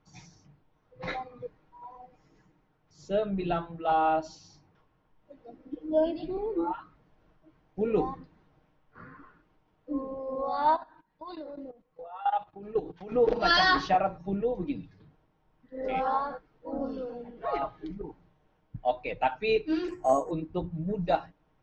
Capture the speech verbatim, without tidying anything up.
Sembilan belas puluh. Dua puluh. Dua puluh. Puluh macam isyarat puluh begini. Dua puluh. Dua puluh. Oke, tapi uh, untuk mudah